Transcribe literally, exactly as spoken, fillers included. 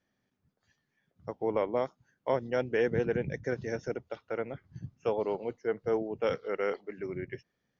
Акуулалаах оонньоон бэйэ-бэйэлэрин эккирэтиһэ сырыттахтарына, соҕурууҥҥу Чүөмпэ уута өрө бүллүгүрүү түстэ